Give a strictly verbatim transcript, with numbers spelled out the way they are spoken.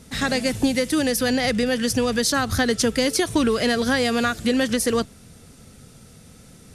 حركة ندى تونس والنائب بمجلس نواب الشعب خالد شوكات يقول إن الغاية من عقد المجلس الوطني